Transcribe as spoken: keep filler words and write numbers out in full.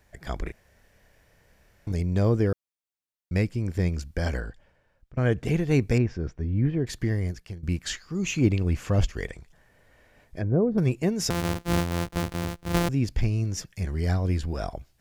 company. They know they're making things better, but on a day-to-day basis, the user experience can be excruciatingly frustrating. And those on the inside know these pains and realities well.